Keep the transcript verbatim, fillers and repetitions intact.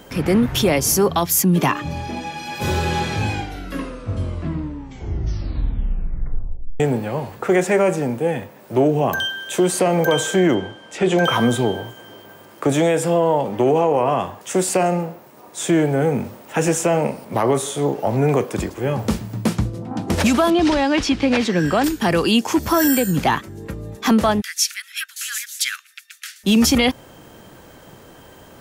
어떻게든 피할 수 없습니다. 는요 크게 세 가지인데 노화, 출산과 수유, 체중 감소. 그 중에서 노화와 출산, 수유는 사실상 막을 수 없는 것들이고요. 유방의 모양을 지탱해주는 건 바로 이 쿠퍼인대입니다. 한 번 다치면 회복이 어렵죠. 임신을